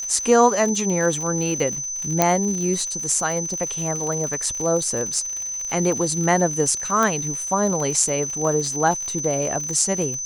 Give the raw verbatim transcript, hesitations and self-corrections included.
Skilled engineers were needed, men used to the scientific handling of explosives, and it was men of this kind who finally saved what is left today of the city.